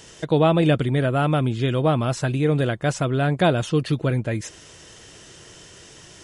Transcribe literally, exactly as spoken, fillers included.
Barack Obama y la primera dama Michelle Obama salieron de la Casa Blanca a las ocho y cuarenta y seis.